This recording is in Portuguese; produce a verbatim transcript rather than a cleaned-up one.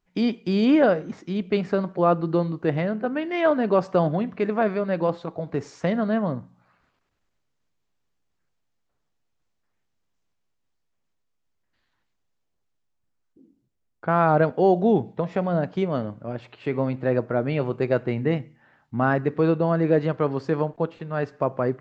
E, e, e pensando pro lado do dono do terreno, também nem é um negócio tão ruim, porque ele vai ver o negócio acontecendo, né, mano? Caramba. Ô, Gu, estão chamando aqui, mano. Eu acho que chegou uma entrega pra mim, eu vou ter que atender. Mas depois eu dou uma ligadinha pra você, vamos continuar esse papo aí,